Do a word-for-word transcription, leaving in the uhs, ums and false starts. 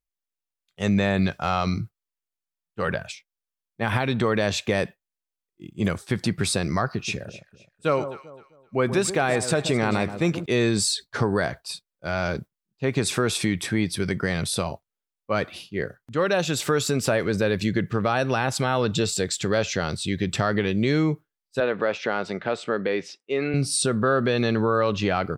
and then um, DoorDash. Now, how did DoorDash get, you know, fifty percent market share? So what this guy is touching on, I think, is correct. Uh, take his first few tweets with a grain of salt. But here, DoorDash's first insight was that if you could provide last mile logistics to restaurants, you could target a new set of restaurants and customer base in suburban and rural geography.